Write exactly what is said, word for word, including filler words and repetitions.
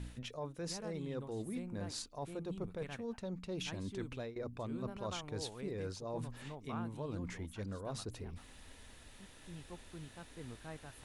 of this amiable weakness offered a perpetual temptation to play upon Laploshka's fears of involuntary generosity.